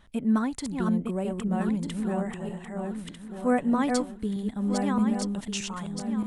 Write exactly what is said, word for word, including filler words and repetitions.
It might have been a great moment for her, for it might have been a moment of triumph.